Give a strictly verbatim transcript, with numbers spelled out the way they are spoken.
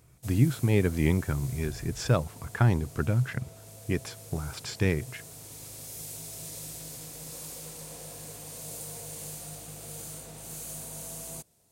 The use made of the income is itself a kind of production, its last stage.